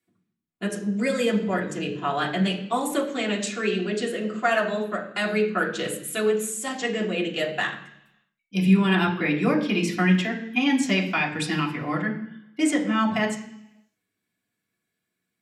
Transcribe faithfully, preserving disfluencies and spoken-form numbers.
That's really important to me, Paula. And they also plant a tree, which is incredible for every purchase. So it's such a good way to give back. If you want to upgrade your kitty's furniture and save five percent off your order, visit Meow Pets